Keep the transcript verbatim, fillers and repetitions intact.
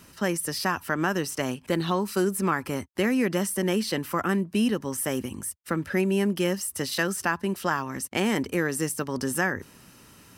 place to shop for Mother's Day than Whole Foods Market. They're your destination for unbeatable savings, from premium gifts to show-stopping flowers and irresistible dessert.